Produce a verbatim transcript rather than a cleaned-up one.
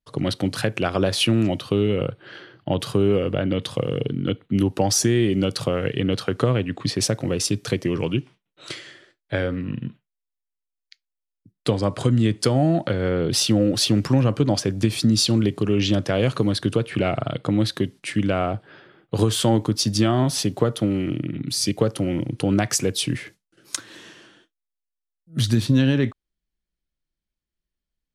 Comment est-ce qu'on traite la relation entre, euh, entre euh, bah, notre, euh, notre, nos pensées et notre, euh, et notre corps. Et du coup, c'est ça qu'on va essayer de traiter aujourd'hui. Euh, dans un premier temps, euh, si, on, si on plonge un peu dans cette définition de l'écologie intérieure, comment est-ce que toi, tu la, comment est-ce que tu la ressens au quotidien? C'est quoi ton, c'est quoi ton, ton axe là-dessus? Je définirais l'écologie